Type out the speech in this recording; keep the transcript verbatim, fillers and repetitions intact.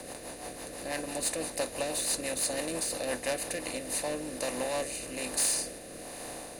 and most of the club's new signings are drafted in from the lower leagues.